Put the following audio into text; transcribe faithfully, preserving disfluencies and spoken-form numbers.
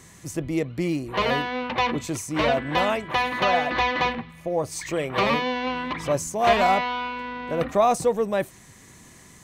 is to be a B, right? Which is the uh, ninth fret, fourth string, right? So I slide up, then I cross over with my